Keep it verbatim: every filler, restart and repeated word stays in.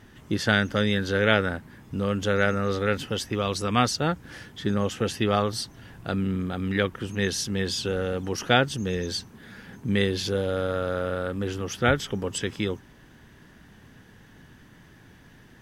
i Sant Antoni ens agrada. No ens agraden els grans festivals de massa, sinó els festivals en, en llocs més, més eh, buscats, més, més, eh, més nostrats, com pot ser aquí el